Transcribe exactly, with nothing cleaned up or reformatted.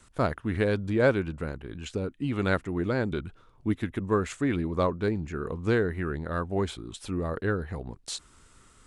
In fact, we had the added advantage that even after we landed, we could converse freely without danger of their hearing our voices through our air helmets.